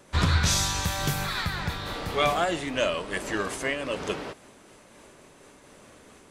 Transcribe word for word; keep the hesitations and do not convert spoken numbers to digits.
Well, as you know, if you're a fan of the